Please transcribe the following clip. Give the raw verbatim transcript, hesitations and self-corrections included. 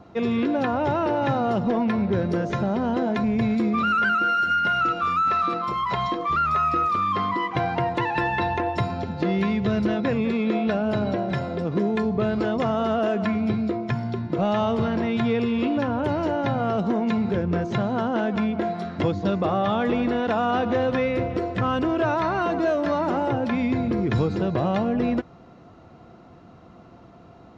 ಎಲ್ಲ ಹೊಂಗನ ಸಾಗಿ ಜೀವನವೆಲ್ಲ ಹೂಬನವಾಗಿ ಭಾವನೆಯೆಲ್ಲ ಹೊಂಗನ ಸಾಗಿ ಹೊಸ ಬಾಳಿನ ರಾಗವೇ ಅನುರಾಗವಾಗಿ ಹೊಸ ಬಾಳಿನ